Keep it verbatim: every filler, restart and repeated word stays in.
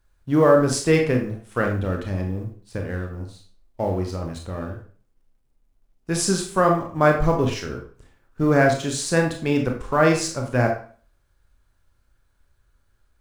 You are mistaken, friend D'Artagnan, said Aramis, always on his guard. This is from my publisher, who has just sent me the price of that